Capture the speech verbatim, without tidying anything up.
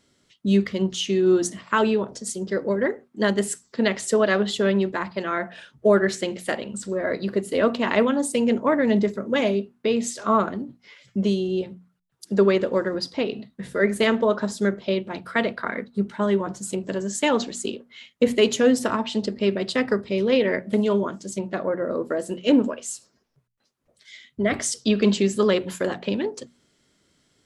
You can choose how you want to sync your order. Now, this connects to what I was showing you back in our order sync settings, where you could say, okay, I want to sync an order in a different way based on the, the way the order was paid. If, for example, a customer paid by credit card, you probably want to sync that as a sales receipt. If they chose the option to pay by check or pay later, then you'll want to sync that order over as an invoice. Next, you can choose the label for that payment.